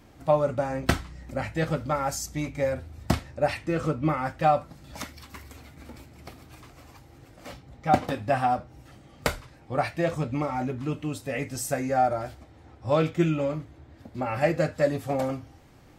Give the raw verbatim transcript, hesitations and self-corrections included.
باور بانك، رح تاخد معها سبيكر، رح تاخد معها كاب كاب الذهب، ورح تاخد معها البلوتوث تاعت السيارة. هول كلهم مع هيدا التليفون